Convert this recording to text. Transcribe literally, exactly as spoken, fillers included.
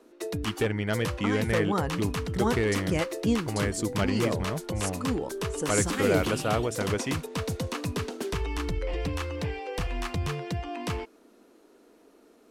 y termina metido en el club, creo que de, como de submarinismo, ¿no? Como para explorar las aguas, algo así.